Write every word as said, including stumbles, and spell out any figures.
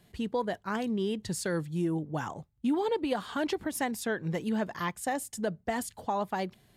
people that I need to serve you well. You want to be one hundred percent certain that you have access to the best qualified